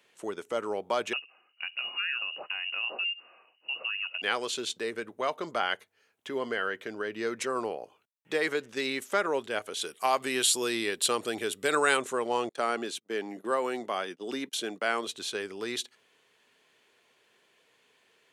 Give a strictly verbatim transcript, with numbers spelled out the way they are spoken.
For the federal budget analysis, David, welcome back to American Radio Journal. David, the federal deficit, obviously it's something has been around for a long time. It's been growing by leaps and bounds, to say the least.